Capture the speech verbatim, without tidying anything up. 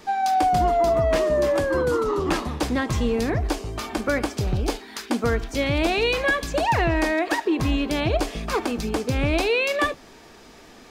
Not here. Birthday. Birthday. Not here. Happy B-Day. Happy B-Day.